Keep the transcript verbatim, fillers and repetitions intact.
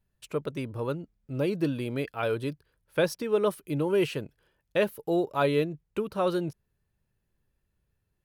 राष्ट्रपति भवन, नई दिल्ली में आयोजित festival of innovation FOIN two thousand